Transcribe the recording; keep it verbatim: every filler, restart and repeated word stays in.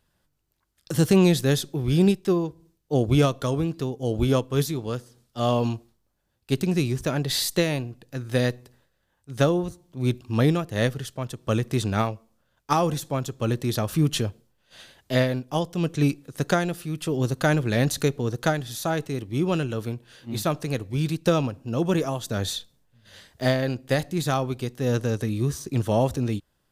The thing is this, we need to, or we are going to, or we are busy with um, getting the youth to understand that though we may not have responsibilities now, our responsibility is our future. And ultimately, the kind of future or the kind of landscape or the kind of society that we want to live in mm. is something that we determine. Nobody else does. And that is how we get the, the, the youth involved in the